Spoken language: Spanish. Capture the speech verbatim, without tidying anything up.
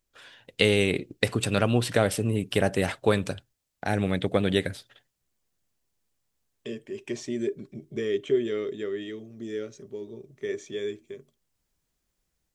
eh, escuchando la música a veces ni siquiera te das cuenta al momento cuando llegas. Es que, es que sí, de, de hecho yo, yo vi un video hace poco que decía, dizque,